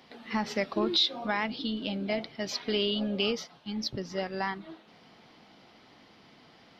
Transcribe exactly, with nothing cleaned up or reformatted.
As a coach, where he ended his playing days in Switzerland.